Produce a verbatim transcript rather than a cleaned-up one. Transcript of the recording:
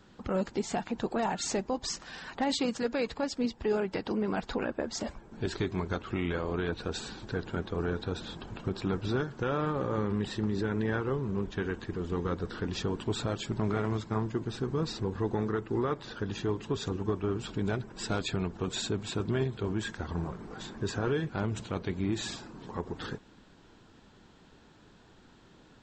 პროექტის სახით უკვე არსებობს, რა შეიძლება ითქვას მის პრიორიტეტულ მიმართულებებზე. ეს გეგმა გათვლილია ორი ათას თერთმეტ ორი ათას თხუთმეტ წლებზე და მისი მიზანია რომ ნუ ჯერ ერთი რომ ზოგადად ხელი შეუწყოს საარჩევნო გარემოს გაუმჯობესებას, უფრო კონკრეტულად ხელი შეუწყოს საზოგადოების მხრიდან საარჩევნო პროცესებისადმი დობის გაღრმავებას. ეს არის ამ სტრატეგიის ქვაკუთხედი.